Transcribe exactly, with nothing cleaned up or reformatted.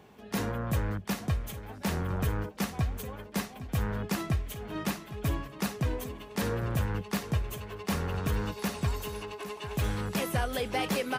As I lay back in my